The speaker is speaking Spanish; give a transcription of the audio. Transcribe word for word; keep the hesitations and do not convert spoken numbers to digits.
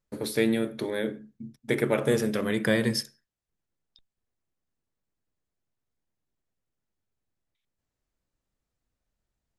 Costeño, ¿tú eh, de qué parte de Centroamérica eres?